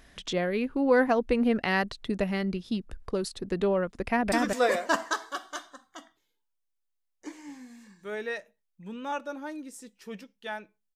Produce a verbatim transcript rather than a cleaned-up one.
Jerry, who were helping him add to the handy heap close to the door of the cabin. Böyle bunlardan hangisi çocukken